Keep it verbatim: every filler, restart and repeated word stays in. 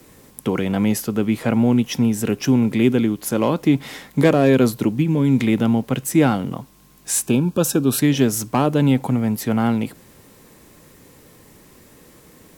Torej, namesto da bi harmonični izračun gledali v celoti, ga raje razdrobimo in gledamo parcialno. S tem pa se doseže zbadanje konvencionalnih